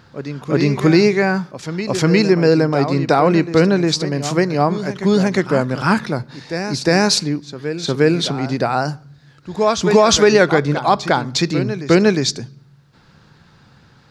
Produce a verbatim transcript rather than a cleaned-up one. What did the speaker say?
og dine kollegaer, og, dine kollegaer og, familiemedlemmer og familiemedlemmer i din daglige bønneliste med en forventning om, at Gud han kan gøre mirakler i deres liv, såvel som i dit eget. Du kan også, du kan også vælge at gøre din opgang til din bønneliste.